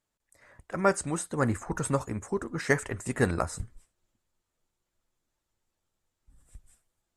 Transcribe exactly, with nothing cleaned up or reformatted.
Damals musste man die Fotos noch im Fotogeschäft entwickeln lassen.